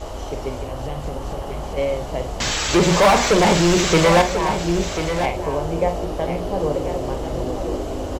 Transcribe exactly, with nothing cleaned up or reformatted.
che vedi la gente totalmente, cioè io cose mai viste nella casa, viste nell'ecco, quando i gatti stanno in calore che mandano